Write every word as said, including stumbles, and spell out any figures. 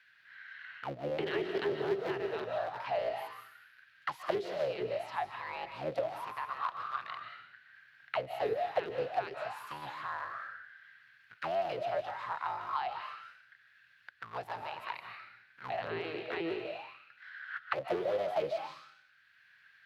And I, I love that about her because, especially in this time period, you don't see that happen to women. And so that we got to see her being in charge of her own life was amazing. And I, I, I don't want to say